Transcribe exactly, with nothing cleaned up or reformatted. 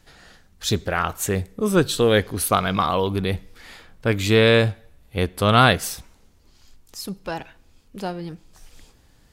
Při práci, to se člověku stane málo kdy. Takže je to nice. Super, závidím.